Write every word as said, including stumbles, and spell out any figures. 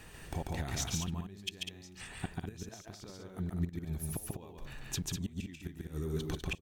podcast. My name is James, and this episode I'm going to be doing a follow-up to, to a YouTube video that was